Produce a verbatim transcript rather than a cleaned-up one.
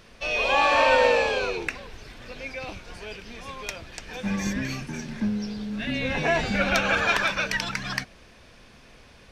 Flamingo. Where the music go?